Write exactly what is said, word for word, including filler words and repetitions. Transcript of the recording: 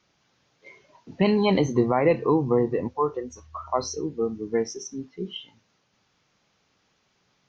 Opinion is divided over the importance of crossover versus mutation.